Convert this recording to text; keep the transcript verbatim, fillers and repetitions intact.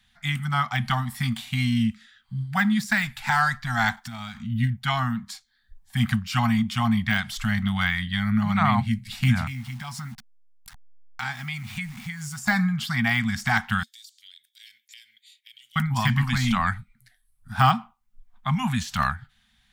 Even though I don't think he... When you say character actor, you don't think of Johnny Johnny Depp straight away. You know what no. I mean? He he, yeah. he he doesn't... I mean, he he's essentially an A-list actor at this point. And, and, and you wouldn't well, typically... a movie star. Huh? A movie star.